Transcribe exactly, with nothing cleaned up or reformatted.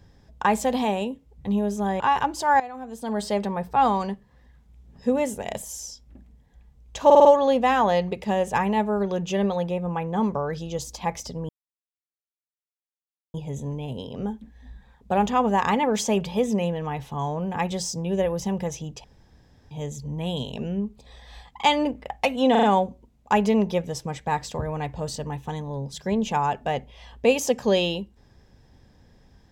I said, hey, and he was like, I- I'm sorry, I don't have this number saved on my phone. Who is this? Totally valid, because I never legitimately gave him my number. He just texted me his name. But on top of that, I never saved his name in my phone. I just knew that it was him because he t- his name. And, you know, I didn't give this much backstory when I posted my funny little screenshot, but basically,